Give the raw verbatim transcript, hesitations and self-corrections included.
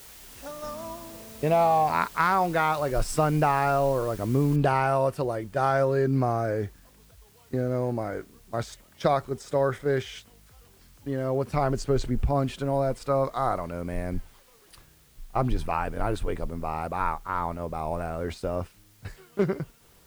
You know, I, I don't got like a sundial or like a moon dial to like dial in my, you know, my my chocolate starfish, you know, what time it's supposed to be punched and all that stuff. I don't know, man. I'm just vibing. I just wake up and vibe. I, I don't know about all that other stuff.